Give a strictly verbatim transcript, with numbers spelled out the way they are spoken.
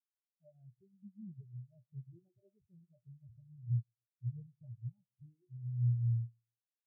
eh, condividere il nostro di una tradizione che appena famiglia. In verità, no? Che, eh,